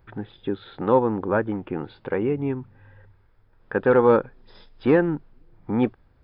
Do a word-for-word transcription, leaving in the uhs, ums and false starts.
с новым гладеньким строением, которого стен не